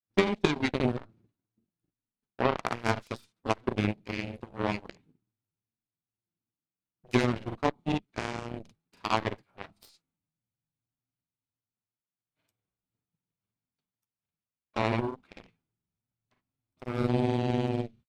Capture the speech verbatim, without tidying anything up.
Things that we can, well, I have just luckily gained the wrong way. Due to copy and target ads. Okay. Um,